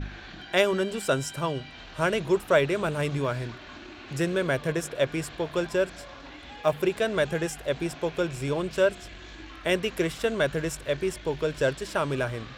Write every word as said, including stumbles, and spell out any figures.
ऐं उन्हनि जूं संस्थाऊं हाणे गुड फ्राइडे मल्हाईंदियूं आहिनि, जिन में Methodist Episcopal church, African Methodist Episcopal Xeon church ऐं दी क्रिश्चियन मेथडिस्ट एपिस्कोपल चर्च शामिल आहिनि।